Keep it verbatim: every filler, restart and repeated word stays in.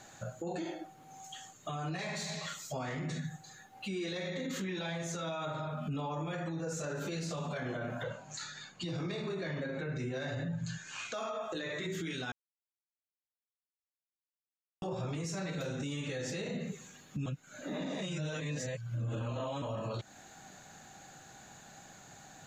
Okay, next point कि electric field lines are normal to the surface of conductor, कि हमें कोई conductor दिया है तब इलेक्ट्रिक फील्ड लाइन तो हमेशा निकलती है कैसे, नॉर्मल।